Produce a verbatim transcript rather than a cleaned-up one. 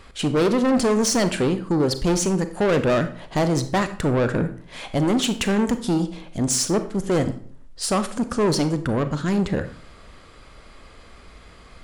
She waited until the sentry, who was pacing the corridor, had his back toward her, and then she turned the key and slipped within, softly closing the door behind her.